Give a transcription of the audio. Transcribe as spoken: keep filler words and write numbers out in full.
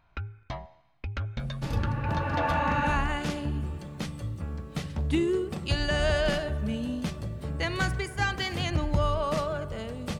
Do you love me? There must be something in the water